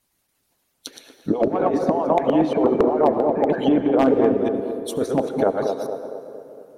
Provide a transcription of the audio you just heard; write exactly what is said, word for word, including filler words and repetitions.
Le roi descend appuyé sur le bras avant crié Béringhen, soixante-quatre.